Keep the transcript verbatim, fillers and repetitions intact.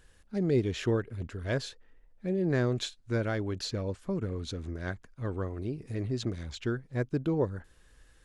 I made a short address and announced that I would sell photos of Mac A'Rony and his master at the door.